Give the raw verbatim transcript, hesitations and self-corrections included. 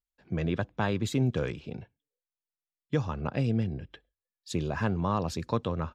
menivät päivisin töihin. Johanna ei mennyt, sillä hän maalasi kotona